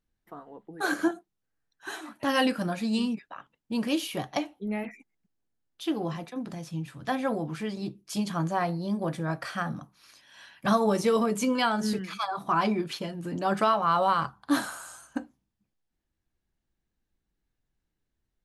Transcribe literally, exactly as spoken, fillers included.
方，我不会大概率可能是英语吧，你可以选。哎，应该是。这个我还真不太清楚，但是我不是一经常在英国这边看嘛，然后我就会尽量去看嗯，华语片子，你知道抓娃娃。